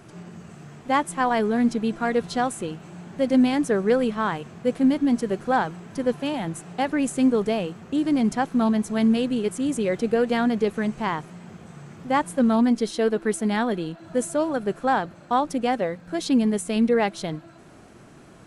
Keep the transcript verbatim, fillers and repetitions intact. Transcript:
That's how I learned to be part of Chelsea. The demands are really high, the commitment to the club, to the fans, every single day, even in tough moments when maybe it's easier to go down a different path. That's the moment to show the personality, the soul of the club, all together, pushing in the same direction.